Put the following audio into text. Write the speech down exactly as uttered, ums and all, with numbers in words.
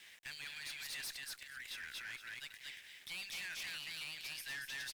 And we always use disc, disc, right, right? Like, like, game chat, games, they're just